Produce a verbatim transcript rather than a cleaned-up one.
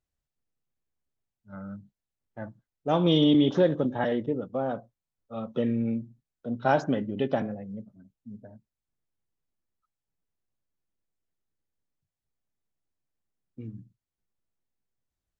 อ่าครับแล้วมีมีเพื่อนคนไทยที่แบบว่าเออเป็นเป็นคลาสเมทอยู่ด้วยกันอะไรอย่างเงี้ยประมาณนี้ครับอืม